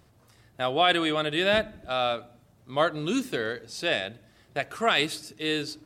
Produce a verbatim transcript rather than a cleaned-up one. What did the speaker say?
Now, why do we want to do that? Uh, Martin Luther said that Christ is